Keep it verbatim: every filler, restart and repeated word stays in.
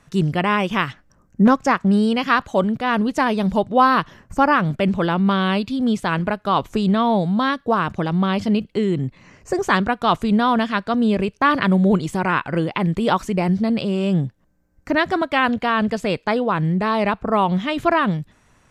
กินก็ได้ค่ะนอกจากนี้นะคะผลการวิจัยยังพบว่าฝรั่งเป็นผลไม้ที่มีสารประกอบฟีนอลมากกว่าผลไม้ชนิดอื่นซึ่งสารประกอบฟีนอลนะคะก็มีฤทธิ์ต้านอนุมูลอิสระหรือแอนตี้ออกซิแดนต์นั่นเองคณะกรรมการการเกษตรไต้หวันได้รับรองให้ฝรั่ง